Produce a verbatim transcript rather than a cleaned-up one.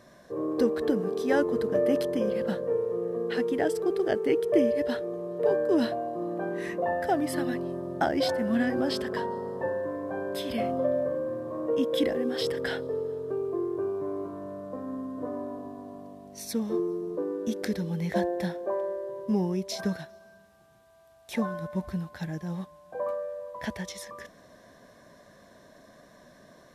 毒と向き合うことができていれば、吐き出すことができていれば、僕は神様に愛してもらえましたか？きれいに生きられましたか？そう幾度も願ったもう一度が、今日の僕の体を形作った。